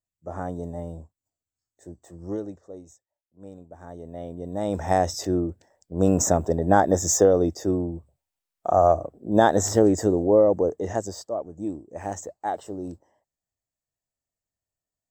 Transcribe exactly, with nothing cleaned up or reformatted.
behind your name, to, to really place meaning behind your name. Your name has to mean something, and not necessarily to uh, not necessarily to the world, but it has to start with you. It has to actually